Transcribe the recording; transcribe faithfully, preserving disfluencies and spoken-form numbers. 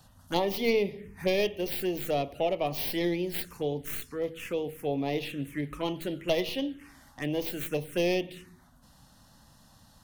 Now, as you heard, this is uh, part of our series called Spiritual Formation Through Contemplation, and this is the third